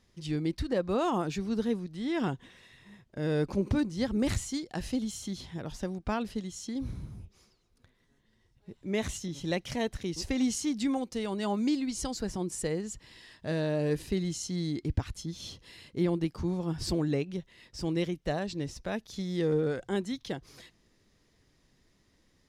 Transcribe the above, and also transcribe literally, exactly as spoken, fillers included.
Dieu. Mais tout d'abord, je voudrais vous dire euh, qu'on peut dire merci à Félicie. Alors ça vous parle, Félicie ? Merci, la créatrice. Félicie Dumonté, on est en mille huit cent soixante-seize. Euh, Félicie est partie et on découvre son legs, son héritage, n'est-ce pas, qui euh, indique